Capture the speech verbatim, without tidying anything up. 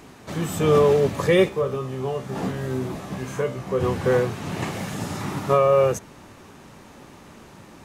plus euh, au près, quoi, dans du vent plus, plus faible, quoi. Donc, euh, euh,